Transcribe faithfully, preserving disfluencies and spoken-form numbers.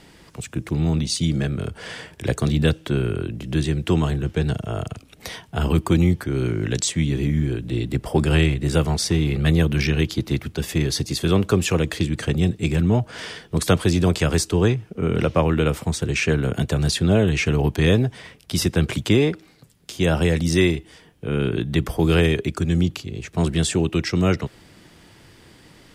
Je pense que tout le monde ici, même la candidate du deuxième tour, Marine Le Pen, a, a reconnu que là-dessus, il y avait eu des, des progrès, des avancées, et une manière de gérer qui était tout à fait satisfaisante, comme sur la crise ukrainienne également. Donc c'est un président qui a restauré euh, la parole de la France à l'échelle internationale, à l'échelle européenne, qui s'est impliqué, qui a réalisé euh, des progrès économiques, et je pense bien sûr au taux de chômage. Donc